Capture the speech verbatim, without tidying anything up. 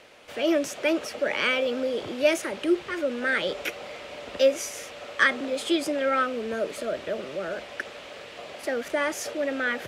Fans, thanks for adding me. Yes, I do have a mic. It's I'm just using the wrong remote, so it don't work. So if that's one of my